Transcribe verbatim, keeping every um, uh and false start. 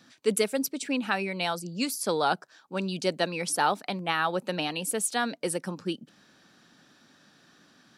The difference between how your nails used to look when you did them yourself and now with the Mani system is a complete